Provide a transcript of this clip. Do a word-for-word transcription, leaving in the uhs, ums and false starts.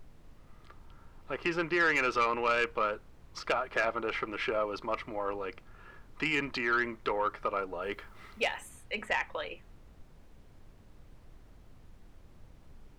Like, he's endearing in his own way, but Scott Cavendish from the show is much more, like, the endearing dork that I like. Yes, exactly.